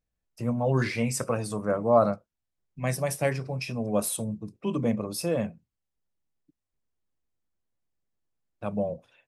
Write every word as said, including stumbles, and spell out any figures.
Tenho uma urgência para resolver agora, mas mais tarde eu continuo o assunto. Tudo bem para você? Tá bom.